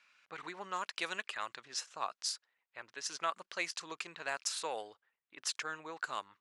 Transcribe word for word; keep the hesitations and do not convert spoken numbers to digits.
But we will not give an account of his thoughts, and this is not the place to look into that soul. Its turn will come.